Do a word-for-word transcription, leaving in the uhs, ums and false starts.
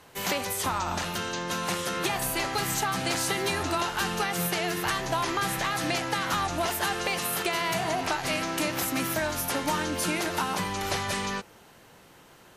bitter. Yes, it was childish and you got aggressive, and I must admit that I was a bit scared, but it gives me thrills to wind you up.